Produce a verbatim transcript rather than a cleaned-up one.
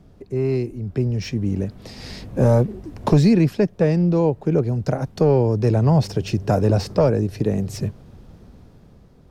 e impegno civile, eh, così riflettendo quello che è un tratto della nostra città, della storia di Firenze.